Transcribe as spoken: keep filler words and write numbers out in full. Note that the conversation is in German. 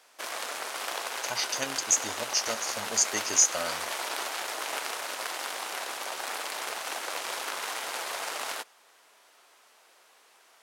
Taschkent ist die Hauptstadt von Usbekistan.